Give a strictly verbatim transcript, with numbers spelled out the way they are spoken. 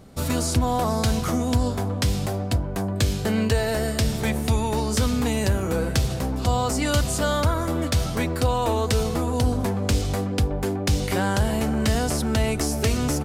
Feel small and cruel, and every fool's a mirror. Pause your tongue, recall the rule. Kindness makes things